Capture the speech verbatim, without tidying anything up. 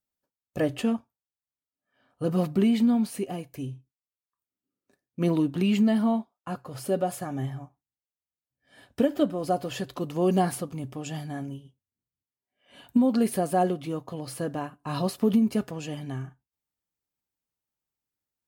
Prečo? Lebo v blížnom si aj ty. Miluj blížneho ako seba samého. Preto bol za to všetko dvojnásobne požehnaný. Modli sa za ľudí okolo seba a Hospodin ťa požehná.